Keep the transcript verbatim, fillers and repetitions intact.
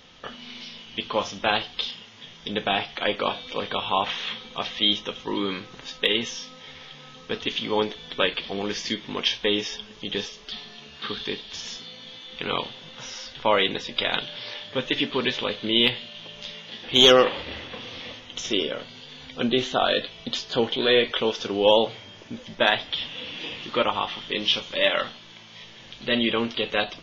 because back in the back I got like a half a feet of room, of space. But if you want like only super much space, you just put it, you know, as far in as you can. But if you put it like me, here, it's here. On this side, it's totally close to the wall. Back, you've got a half of inch of air. Then you don't get that